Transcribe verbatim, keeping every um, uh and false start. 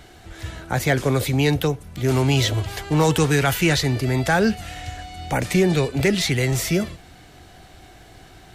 hacia el conocimiento de uno mismo. Una autobiografía sentimental partiendo del silencio